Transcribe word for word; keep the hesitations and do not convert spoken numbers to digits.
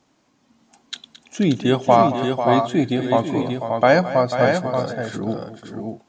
醉蝶花为醉蝶花科白花菜属的植物。